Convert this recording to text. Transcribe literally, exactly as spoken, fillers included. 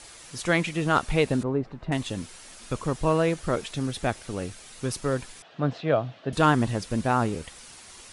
The stranger did not pay them the least attention, but Cropole approached him respectfully, whispered, "Monsieur, the diamond has been valued."